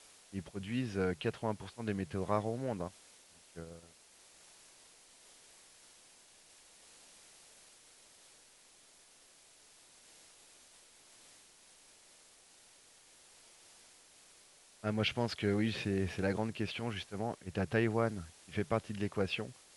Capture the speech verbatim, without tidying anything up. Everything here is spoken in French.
Ils produisent euh, quatre-vingts pour cent des métaux rares au monde, hein. Donc, euh, ah, moi, je pense que oui, c'est c'est la grande question, justement. Et t'as Taïwan qui fait partie de l'équation.